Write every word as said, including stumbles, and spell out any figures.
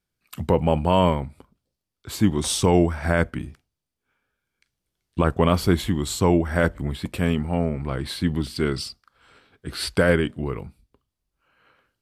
But my mom, she was so happy. Like when I say she was so happy when she came home, like she was just ecstatic with him.